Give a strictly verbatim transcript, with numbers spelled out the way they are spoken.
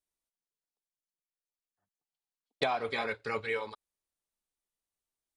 Chiaro, chiaro, è proprio